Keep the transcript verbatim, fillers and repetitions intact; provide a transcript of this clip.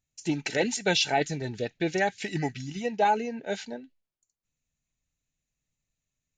Den grenzüberschreitenden Wettbewerb für Immobiliendarlehen öffnen?